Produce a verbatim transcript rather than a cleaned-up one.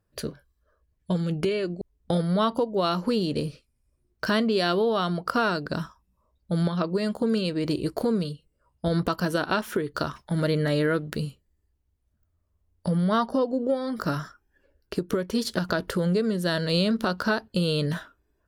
omudeegu omu mwaka ogwahwire kandi yaaba owa mukaaga omu mwaka gw'enkumi ibiri ikumi omu mpaka za Africa omuri Nairobi. Omu mwaka ogu gwonka Kiprotich akatunga emizaano y'empaka ena